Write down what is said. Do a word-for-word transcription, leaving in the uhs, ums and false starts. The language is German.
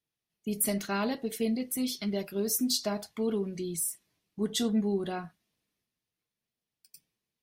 Die Zentrale befindet sich in der größten Stadt Burundis, Bujumbura.